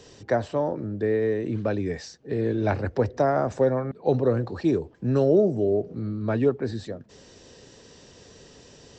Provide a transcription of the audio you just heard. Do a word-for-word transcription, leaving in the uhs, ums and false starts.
Caso de invalidez. Eh, las respuestas fueron hombros encogidos. No hubo mayor precisión.